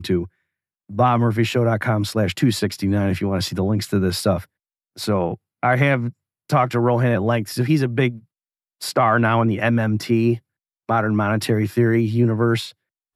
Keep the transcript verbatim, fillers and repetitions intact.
to bob murphy show dot com slash two sixty-nine if you want to see the links to this stuff. So I have talked to Rohan at length. So he's a big star now in the M M T, Modern Monetary Theory universe.